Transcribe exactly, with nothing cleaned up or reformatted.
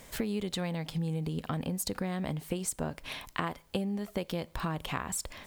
for you to join our community on Instagram and Facebook at In the Thicket Podcast.